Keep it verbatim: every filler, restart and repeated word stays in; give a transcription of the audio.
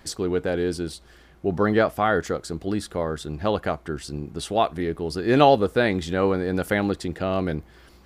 Basically what that is is we'll bring out fire trucks and police cars and helicopters and the SWAT vehicles and all the things, you know, and, and the families can come and